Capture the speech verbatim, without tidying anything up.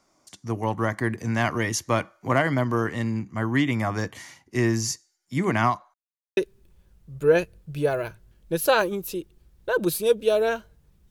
the world record in that race. But what I remember in my reading of it is you went out. Bre biara. Nesa inti. Na busia biara.